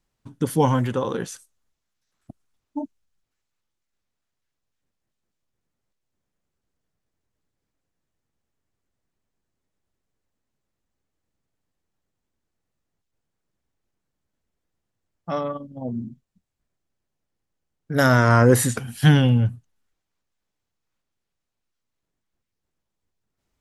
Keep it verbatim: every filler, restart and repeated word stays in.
the four hundred dollars. Um, nah, this is hmm.